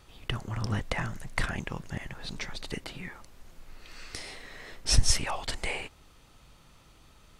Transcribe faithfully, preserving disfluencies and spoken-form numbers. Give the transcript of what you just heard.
You don't want to let down the kind old man who has entrusted it to you. Since the olden days,